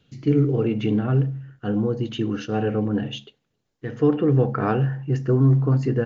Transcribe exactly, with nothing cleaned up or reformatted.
stilul original al muzicii ușoare românești. Efortul vocal este unul considerabil